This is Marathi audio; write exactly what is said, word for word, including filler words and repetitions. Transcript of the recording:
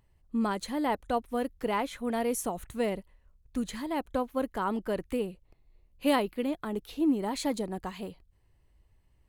माझ्या लॅपटॉपवर क्रॅश होणारे सॉफ्टवेअर तुझ्या लॅपटॉपवर काम करतेय हे ऐकणे आणखी निराशाजनक आहे.